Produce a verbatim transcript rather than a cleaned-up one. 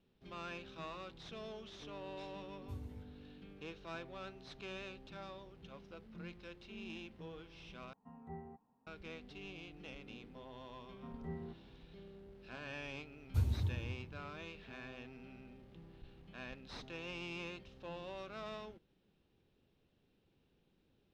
My heart so sore. If I once get out of the prickety bush, I'll get in any more. Hangman, stay thy hand, and stay it for a